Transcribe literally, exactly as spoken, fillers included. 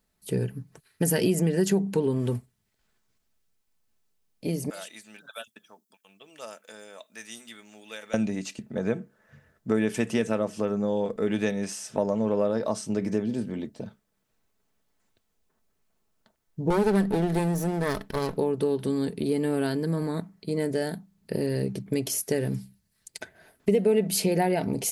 istiyorum. Mesela İzmir'de çok bulundum. Ha, İzmir. İzmir'de ben de çok bulundum da e, dediğin gibi Muğla'ya ben de hiç gitmedim. Böyle Fethiye taraflarına, o Ölüdeniz falan, oralara aslında gidebiliriz birlikte. Bu arada ben Ölüdeniz'in de e, orada olduğunu yeni öğrendim ama yine de e, gitmek isterim. Bir de böyle bir şeyler yapmak